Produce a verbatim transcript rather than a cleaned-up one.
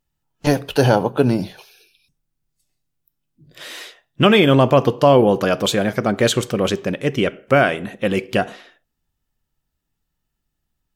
Jep, tehdään vaikka niin. No niin, ollaan palattu tauolta ja tosiaan jatketaan keskustelua sitten eteenpäin. Eli